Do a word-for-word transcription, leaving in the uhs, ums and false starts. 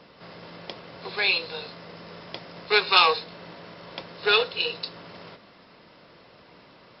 rainbow, revolve, rotate.